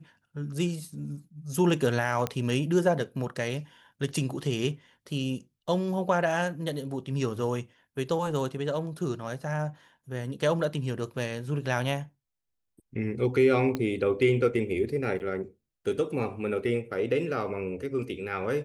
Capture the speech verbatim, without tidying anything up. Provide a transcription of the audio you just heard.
đi du lịch ở Lào thì mới đưa ra được một cái lịch trình cụ thể. Thì ông hôm qua đã nhận nhiệm vụ tìm hiểu rồi với tôi rồi, thì bây giờ ông thử nói ra về những cái ông đã tìm hiểu được về du lịch Lào nha. Ừ, ok ông, thì đầu tiên tôi tìm hiểu thế này là từ lúc mà mình đầu tiên phải đến Lào bằng cái phương tiện nào ấy.